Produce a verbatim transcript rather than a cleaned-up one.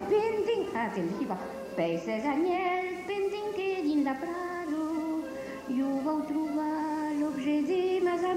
Pending, anzi, chyba. Peixes agnelles pending que din da prado, eu vou trobar l'objet de mas